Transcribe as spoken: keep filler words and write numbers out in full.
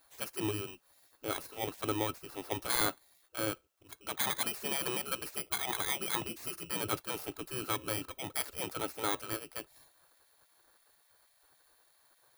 zestien miljoen uh, als gevolg van de motie van Van Ter A. Uh, dat er additionele middelen beschikbaar om al die ambities die binnen dat kunst en cultuur zou leven om echt internationaal te werken.